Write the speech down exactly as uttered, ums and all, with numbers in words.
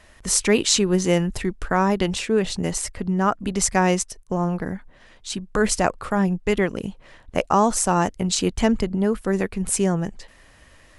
The strait she was in through pride and shrewishness could not be disguised longer. She burst out crying bitterly. They all saw it, and she attempted no further concealment.